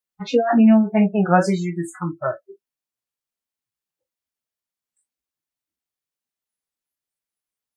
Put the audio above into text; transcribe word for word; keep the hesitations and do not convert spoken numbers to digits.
Actually, let me know if anything causes you discomfort.